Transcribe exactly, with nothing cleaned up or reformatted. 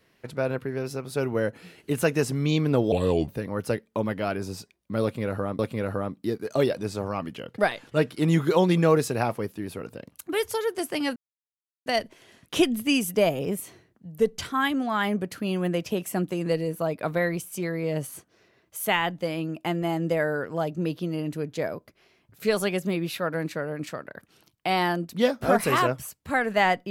talked about in a previous episode, where it's like this meme in the wild thing where it's like, oh my god, is this, am I looking at a haram looking at a haram yeah, oh yeah, this is a Harami joke, right? Like, and you only notice it halfway through, sort of thing. But it's sort of this thing of that kids these days, the timeline between when they take something that is like a very serious, sad thing and then they're like making it into a joke feels like it's maybe shorter and shorter and shorter. And yeah, perhaps I would say so. Part of that